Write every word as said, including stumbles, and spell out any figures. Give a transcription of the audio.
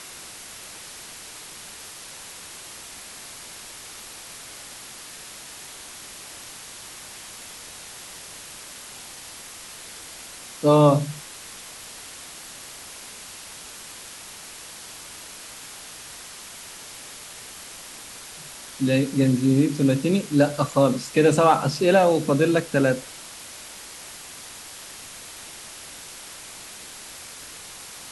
اه. لا، جنزبيل في لاتيني، لا خالص. كده سبع أسئلة وفاضل لك ثلاثة.